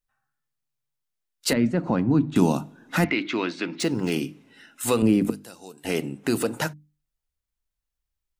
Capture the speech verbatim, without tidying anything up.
Chạy ra khỏi ngôi chùa, hai thầy chùa dừng chân nghỉ. Vừa nghỉ vừa thở hổn hển, Tư vẫn thắc.